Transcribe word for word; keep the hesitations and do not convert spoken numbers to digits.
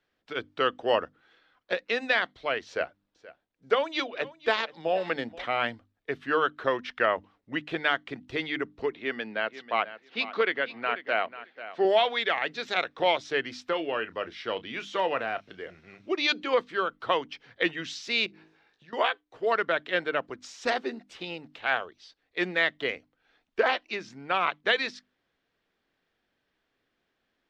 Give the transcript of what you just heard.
th- third quarter. In that play set, don't you at that moment in time, if you're a coach, go, we cannot continue to put him in that spot. He could have gotten knocked out. For all we know, I just had a call said he's still worried about his shoulder. You saw what happened there. Mm-hmm. What do you do if you're a coach and you see your quarterback ended up with seventeen carries in that game? That is not, that is